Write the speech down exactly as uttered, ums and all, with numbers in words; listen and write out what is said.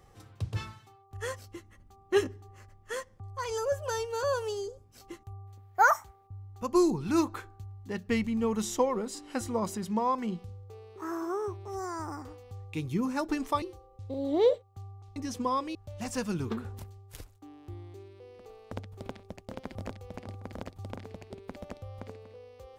I lost my mommy. Oh! Babu, look! That baby Nodosaurus has lost his mommy. Oh. Can you help him find mm-hmm. his mommy? Let's have a look.